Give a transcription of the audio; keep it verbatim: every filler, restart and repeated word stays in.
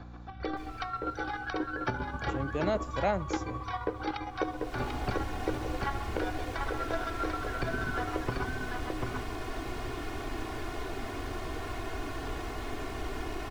Чемпионат Франции.